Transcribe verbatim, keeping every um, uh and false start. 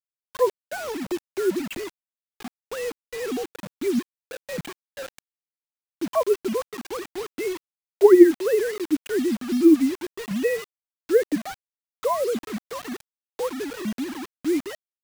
Four years later, he turned into the movie Then, directed by Scarlett.